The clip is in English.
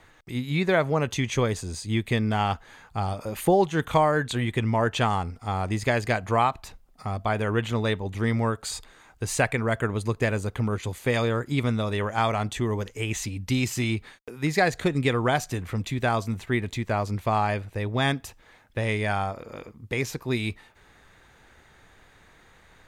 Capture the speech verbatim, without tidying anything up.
You either have one of two choices. You can uh, uh, fold your cards, or you can march on. Uh, these guys got dropped uh, by their original label, DreamWorks. The second record was looked at as a commercial failure, even though they were out on tour with A C D C. These guys couldn't get arrested from two thousand three to two thousand five. They went, they uh, basically